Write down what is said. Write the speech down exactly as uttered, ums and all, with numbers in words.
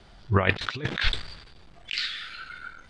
right click,